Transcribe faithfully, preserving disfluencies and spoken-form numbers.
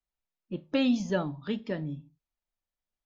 Les paysans ricanaient.